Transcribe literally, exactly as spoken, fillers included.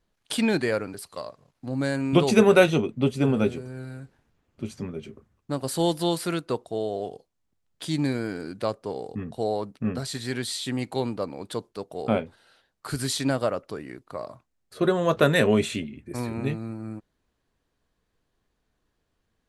絹でやるんですか？木綿どっちで豆腐でやる。も大丈夫。どっちでへも大丈夫。え。どっちでも大丈夫。なんか想像するとこう、絹だとうん。こう、うん。だし汁染み込んだのをちょっとこう、はい。崩しながらというか。それもまたね、美味しいでうーすよね。ん。